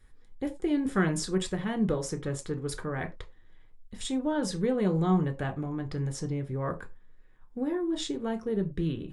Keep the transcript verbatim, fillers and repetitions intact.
If the inference which the handbill suggested was correct, if she was really alone at that moment in the city of York, where was she likely to be?